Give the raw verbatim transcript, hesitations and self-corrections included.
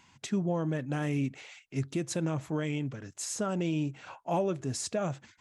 too warm at night. It gets enough rain, but it's sunny, all of this stuff.